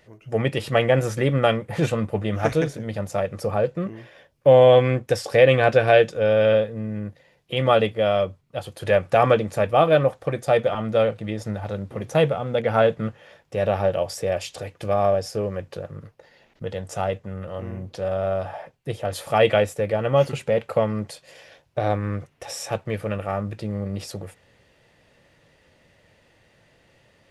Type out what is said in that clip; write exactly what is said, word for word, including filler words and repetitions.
womit ich mein ganzes Leben lang schon ein Problem hatte, mich an Zeiten zu halten. Mhm. Und das Training hatte halt äh, ein ehemaliger, also zu der damaligen Zeit war er noch Polizeibeamter gewesen, hatte einen Polizeibeamter gehalten, der da halt auch sehr strikt war, weißt du, mit, ähm, mit den Zeiten. Und äh, ich als Freigeist, der gerne mal zu spät kommt, ähm, das hat mir von den Rahmenbedingungen nicht so gefallen.